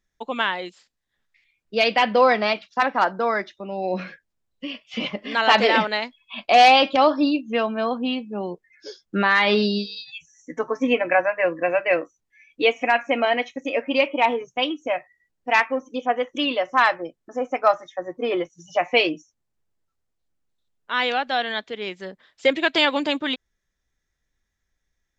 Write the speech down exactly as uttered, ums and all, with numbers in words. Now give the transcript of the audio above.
pouco mais. E aí dá dor, né? Tipo, sabe aquela dor, tipo, no. Na Sabe? lateral, né? É, que é horrível, meu, horrível. Mas eu tô conseguindo, graças a Deus, graças a Deus. E esse final de semana, tipo assim, eu queria criar resistência pra conseguir fazer trilha, sabe? Não sei se você gosta de fazer trilha, se você já fez. Ah, eu adoro a natureza. Sempre que eu tenho algum tempo livre,